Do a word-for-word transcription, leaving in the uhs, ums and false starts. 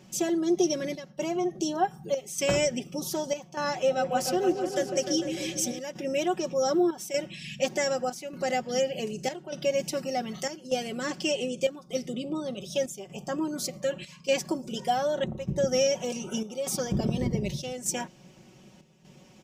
Inicialmente y de manera preventiva eh, se dispuso de esta evacuación. Importante aquí señalar primero que podamos hacer esta evacuación para poder evitar cualquier hecho que lamentar y además que evitemos el turismo de emergencia. Estamos en un sector que es complicado respecto del ingreso de camiones de emergencia,